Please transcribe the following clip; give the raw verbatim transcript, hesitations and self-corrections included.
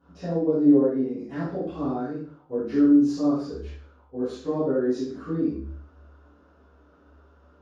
Tell whether you are eating apple pie or German sausage or strawberries and cream.